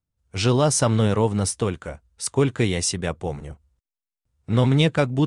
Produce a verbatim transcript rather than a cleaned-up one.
Жила со мной ровно столько, сколько я себя помню. Но мне как будто